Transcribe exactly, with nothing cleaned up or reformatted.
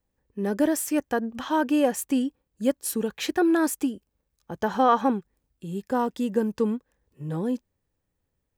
नगरस्य तद्भागे अस्ति यत् सुरक्षितं नास्ति, अतः अहम् एकाकी गन्तुं न इच्छामि।